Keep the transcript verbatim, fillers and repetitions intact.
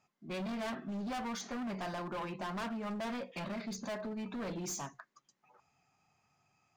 Denera, mila bostehun eta laurogeita hamabi ondare erregistratu ditu elizak.